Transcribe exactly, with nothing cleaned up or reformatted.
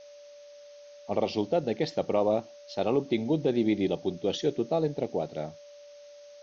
El resultat d'aquesta prova serà l'obtingut de dividir la puntuació total entre quatre.